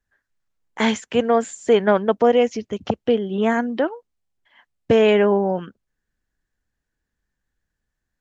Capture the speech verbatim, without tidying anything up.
Ah, es que no sé, no, no podría decirte que peleando, pero